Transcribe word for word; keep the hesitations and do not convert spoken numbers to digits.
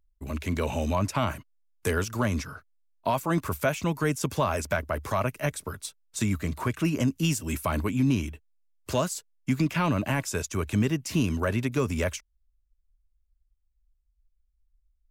everyone can go home on time. There's Grainger, offering professional-grade supplies backed by product experts so you can quickly and easily find what you need. Plus, you can count on access to a committed team ready to go the extra